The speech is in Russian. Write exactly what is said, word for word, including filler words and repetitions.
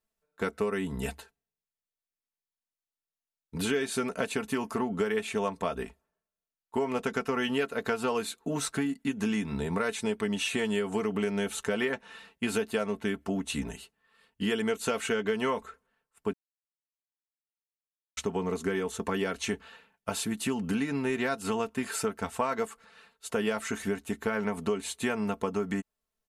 которой нет. Джейсон очертил круг горящей лампадой. Комната, которой нет, оказалась узкой и длинной, мрачное помещение, вырубленное в скале и затянутое паутиной. Еле мерцавший огонек, чтобы он разгорелся поярче, осветил длинный ряд золотых саркофагов, стоявших вертикально вдоль стен наподобие